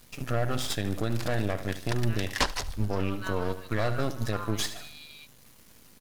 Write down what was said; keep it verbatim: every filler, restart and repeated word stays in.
raros se encuentra en la región de Volgogrado de Rusia.